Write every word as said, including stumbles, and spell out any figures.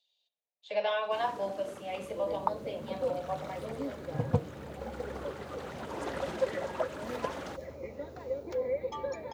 Chega a dar uma água na boca, assim, aí você bota uma manteiguinha, bota mais um pouco.